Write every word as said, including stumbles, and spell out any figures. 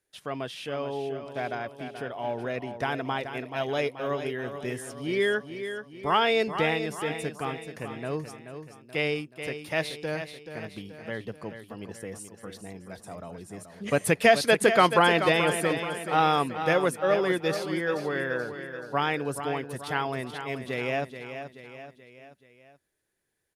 from a show that I featured already, Dynamite in L A earlier this year. Bryan Danielson took on Konosuke Takeshita. Gonna be very difficult for me to say his first name. That's how it always is. But Takeshita took on Bryan Danielson. Um, there was earlier this year where Bryan was going to challenge M J F.